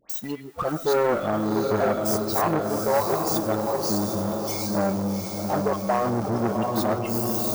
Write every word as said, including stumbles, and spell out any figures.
Die könnte ähm, der Zahnrad und dann die ähm, andockbaren Hügel wie zum Beispiel